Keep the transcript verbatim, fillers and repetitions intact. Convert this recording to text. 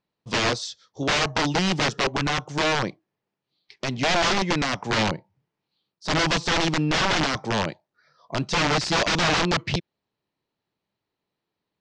of us who are believers, but we're not growing. And you know you're not growing. Some of us don't even know we're not growing until we see other younger people